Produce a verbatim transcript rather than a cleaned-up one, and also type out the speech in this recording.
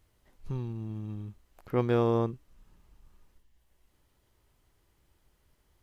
음, 그러면